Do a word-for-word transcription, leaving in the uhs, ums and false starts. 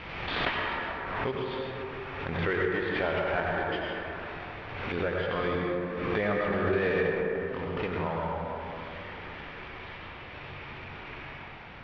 Oops. And through the discharge passage. It's actually down through there on the pinhole.